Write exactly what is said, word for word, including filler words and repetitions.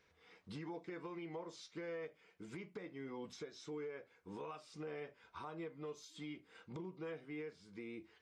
Divoké vlny morské, vypeňujúce svoje vlastné hanebnosti, bludné hviezdy,